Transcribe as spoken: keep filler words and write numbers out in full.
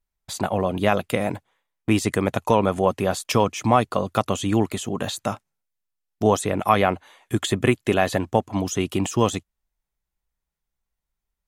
läsnäolon jälkeen viisikymmentäkolmevuotias George Michael katosi julkisuudesta. Vuosien ajan yksi brittiläisen popmusiikin suosikki